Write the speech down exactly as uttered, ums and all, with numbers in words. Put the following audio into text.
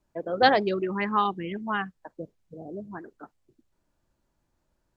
Tớ rất là nhiều điều hay ho về nước hoa, đặc biệt là nước hoa đậu phộng.